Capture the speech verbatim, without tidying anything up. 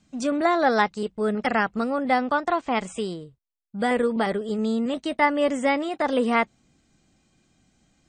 Jumlah lelaki pun kerap mengundang kontroversi. Baru-baru ini Nikita Mirzani terlihat